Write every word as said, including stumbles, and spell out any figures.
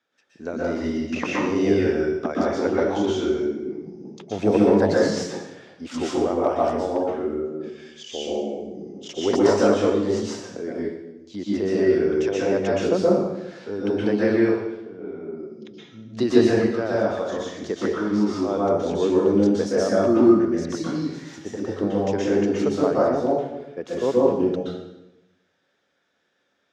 L'un des pionniers, heu, par exemple de la cause, heu, environnementaliste. Il faut avoir par exemple, heu, son son western survivaliste, heu, qui était, heu, Jeremiah Johnson, heu, dont d'ailleurs, heu, des années plus tard, enfin celui qui a fait le mouvement sur Ronan, bah, c'est un peu le même esprit. C'est-à-dire que dans Jeremiah Johnson, par exemple, Bedford, dont